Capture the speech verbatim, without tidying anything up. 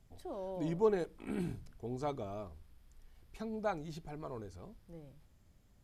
그렇죠. 이번에 공사가 평당 이십팔만 원에서 네.